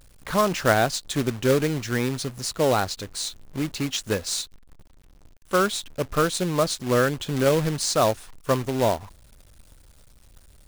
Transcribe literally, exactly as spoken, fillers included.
contrast to the doting dreams of the scholastics, we teach this. First, a person must learn to know himself from the law.